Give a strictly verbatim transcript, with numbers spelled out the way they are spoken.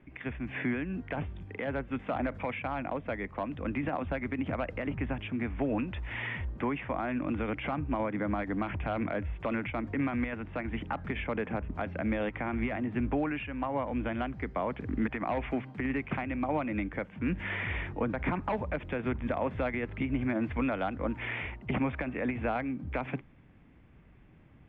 Griffen fühlen, dass er dazu zu einer pauschalen Aussage kommt. Und diese Aussage bin ich aber ehrlich gesagt schon gewohnt, durch vor allem unsere Trump-Mauer, die wir mal gemacht haben, als Donald Trump immer mehr sozusagen sich abgeschottet hat als Amerika, haben wir eine symbolische Mauer um sein Land gebaut, mit dem Aufruf, bilde keine Mauern in den Köpfen. Und da kam auch öfter so diese Aussage, jetzt gehe ich nicht mehr ins Wunderland. Und ich muss ganz ehrlich sagen, dafür